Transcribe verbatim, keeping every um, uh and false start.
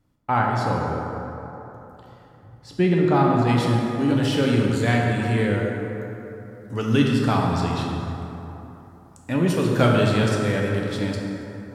Alright, so speaking of colonization, we're going to show you exactly here religious colonization. And we were supposed to cover this yesterday. I didn't get a chance